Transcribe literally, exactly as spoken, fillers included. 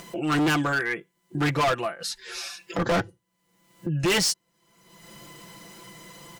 remember regardless. Okay. This